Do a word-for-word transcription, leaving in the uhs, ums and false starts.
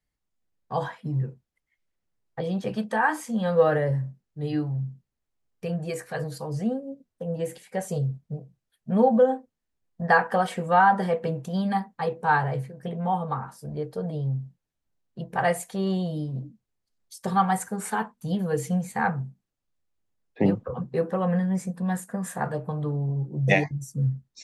Horrível. A gente aqui tá assim agora, meio. Tem dias que faz um solzinho, tem dias que fica assim, nubla, dá aquela chuvada repentina, aí para, aí fica aquele mormaço o dia todinho. E parece que se torna mais cansativo, assim, sabe? Eu, Sim. eu pelo menos me sinto mais cansada quando o dia, É, é assim.